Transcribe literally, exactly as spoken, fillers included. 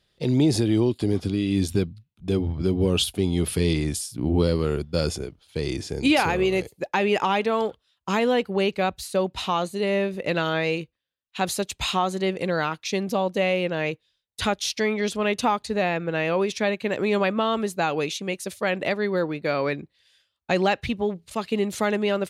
And misery ultimately is the the the worst thing you face, whoever does it face. And yeah, so, I mean, it's. I mean, I don't. I like wake up so positive, and I have such positive interactions all day, and I touch strangers when I talk to them, and I always try to connect. You know, my mom is that way. She makes a friend everywhere we go, and I let people fucking in front of me on the